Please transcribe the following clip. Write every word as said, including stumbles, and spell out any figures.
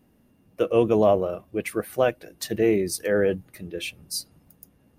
the Ogallala, which reflect today's arid conditions.